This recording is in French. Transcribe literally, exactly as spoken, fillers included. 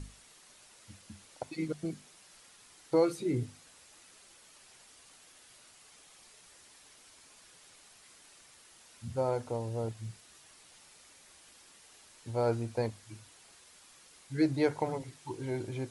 Oui, oui. Toi aussi. D'accord, vas-y. Vas-y, t'inquiète. Je vais te dire comment je, je- j'ai